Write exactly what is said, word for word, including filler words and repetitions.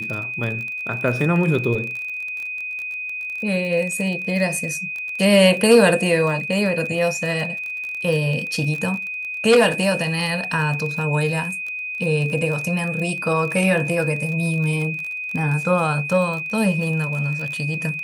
Bueno, hasta hace no mucho tuve. Eh, sí, qué gracioso. Qué, qué divertido igual, qué divertido ser eh, chiquito. Qué divertido tener a tus abuelas eh, que te cocinen rico, qué divertido que te mimen. Nada, todo, todo, todo es lindo cuando sos chiquito.